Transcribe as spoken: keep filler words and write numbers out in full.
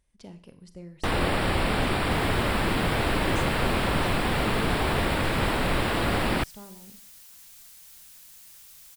The jacket was there. So Starlight.